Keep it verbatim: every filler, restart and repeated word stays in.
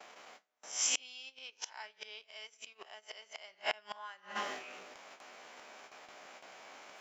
C H I J S U S S and M one